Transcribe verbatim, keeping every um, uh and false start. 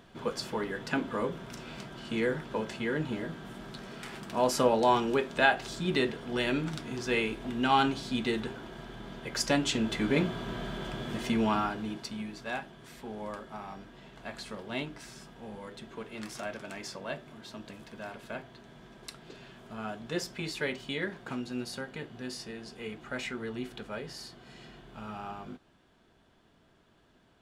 puts for your temp probe here, both here and here. Also, along with that heated limb is a non-heated extension tubing, if you want need to use that for um, extra length or to put inside of an isolette or something to that effect. Uh, this piece right here comes in the circuit. This is a pressure relief device. Um,